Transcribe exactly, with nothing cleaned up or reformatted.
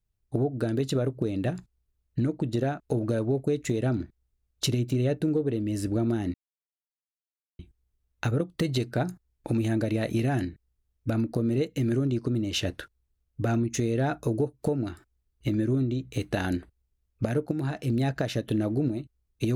obw'okugamba eki barikwenda n'okugira obugabe bw'okwecweramu, kireetiire yatunga oburemeezi bw'amaani. Abarikutegyeka omu ihanga rya Iran bamukomire emirundi ikumi n'eshatu, bamucwera ogw'okukomwa emirundi etaano, barikumuha emyaka ashatu na gumwe